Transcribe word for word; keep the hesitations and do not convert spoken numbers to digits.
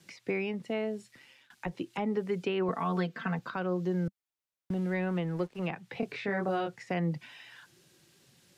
experiences. At the end of the day, we're all like kind of cuddled in the room and looking at picture books. And